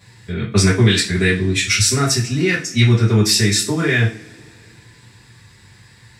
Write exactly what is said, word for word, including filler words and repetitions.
Познакомились, когда ей было еще шестнадцать лет. И вот эта вот вся история